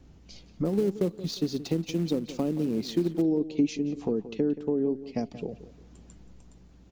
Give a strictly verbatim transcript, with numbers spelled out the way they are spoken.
Miller focused his attentions on finding a suitable location for a territorial capital.